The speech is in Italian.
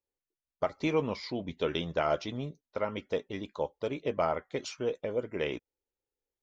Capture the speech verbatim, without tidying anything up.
Partirono subito le indagini tramite elicotteri e barche sulle Everglades.